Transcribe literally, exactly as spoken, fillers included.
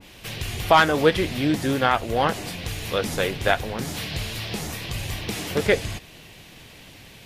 Find a widget you do not want. Let's say that one. Click it.